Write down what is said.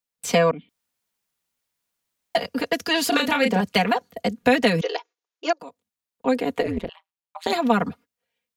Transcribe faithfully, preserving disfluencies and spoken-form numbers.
seura. Että jos sä menet ravintolaan terve, että pöytä yhdelle. Joko oikein, että yhdelle. Onko se ihan varma?